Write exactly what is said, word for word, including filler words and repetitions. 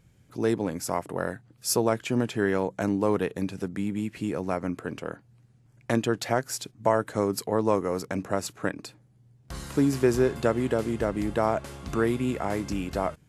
labeling software, select your material and load it into the B B P eleven printer. Enter text, barcodes, or logos and press print. Please visit w w w dot brady I D dot